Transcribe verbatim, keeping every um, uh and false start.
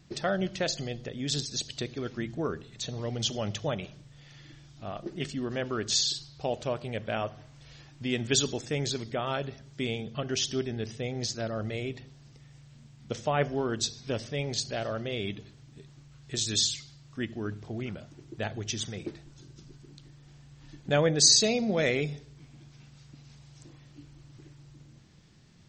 The entire New Testament that uses this particular Greek word. It's in Romans one twenty. Uh, if you remember, it's Paul talking about the invisible things of God being understood in the things that are made. The five words, the things that are made, is this Greek word poema, that which is made. Now, in the same way,